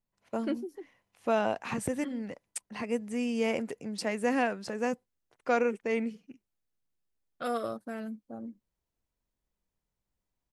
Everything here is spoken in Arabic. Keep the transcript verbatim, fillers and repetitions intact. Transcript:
فاهمة؟ فحسيت ان الحاجات دي يا انت مش عايزاها مش عايزاها تتكرر تاني. اه اه فعلا فعلا.